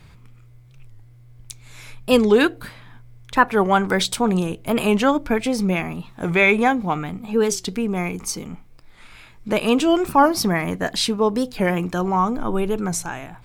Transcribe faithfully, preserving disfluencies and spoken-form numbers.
In Luke chapter one, verse twenty-eight, an angel approaches Mary, a very young woman who is to be married soon. The angel informs Mary that she will be carrying the long-awaited Messiah.